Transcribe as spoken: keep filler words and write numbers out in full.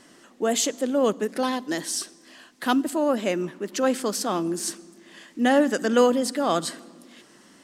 Worship the Lord with gladness. Come before him with joyful songs. Know that the Lord is God.